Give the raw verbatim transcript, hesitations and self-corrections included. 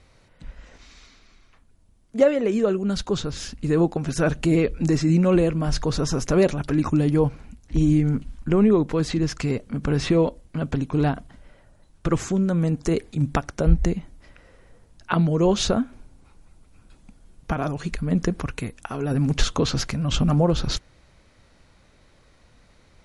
Ya había leído algunas cosas y debo confesar que decidí no leer más cosas hasta ver la película yo. Y lo único que puedo decir es que me pareció una película profundamente impactante, amorosa, paradójicamente, porque habla de muchas cosas que no son amorosas.